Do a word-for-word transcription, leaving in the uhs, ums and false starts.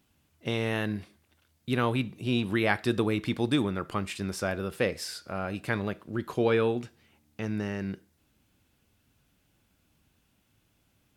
And, you know, he he reacted the way people do when they're punched in the side of the face. Uh, he kind of like recoiled and then